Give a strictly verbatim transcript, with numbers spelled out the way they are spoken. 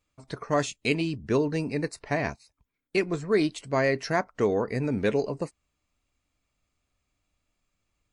to crush any building in its path. It was reached by a trap door in the middle of the